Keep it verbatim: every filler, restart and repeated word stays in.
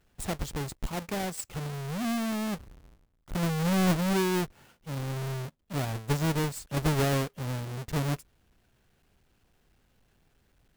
Cyberspace podcast coming coming here, and yeah, visit us everywhere, and until next